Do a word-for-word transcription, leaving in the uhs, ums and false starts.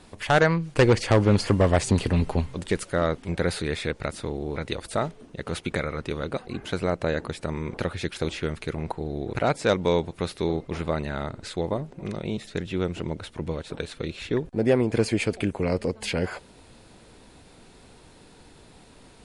obszarem. Tego chciałbym spróbować w tym kierunku. Od dziecka interesuję się pracą radiowca, jako speakera radiowego i przez lata jakoś tam trochę się kształciłem w kierunku pracy albo po prostu używania słowa. No i stwierdziłem, że mogę spróbować tutaj swoich sił. Mediami interesuję się od kilku lat, od trzech.